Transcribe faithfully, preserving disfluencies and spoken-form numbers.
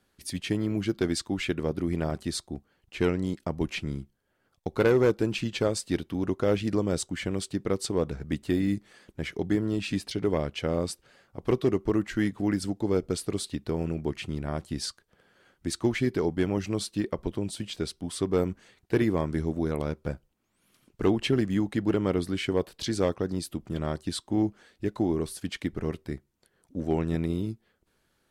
V cvičení můžete vyzkoušet dva druhy nátisku, čelní a boční. Okrajové tenčí části rtů dokáží dle mé zkušenosti pracovat hbitěji než objemnější středová část a proto doporučuji kvůli zvukové pestrosti tónu boční nátisk. Vyzkoušejte obě možnosti a potom cvičte způsobem, který vám vyhovuje lépe. Pro účely výuky budeme rozlišovat tři základní stupně nátisku, jako u rozcvičky pro rty. Uvolněný,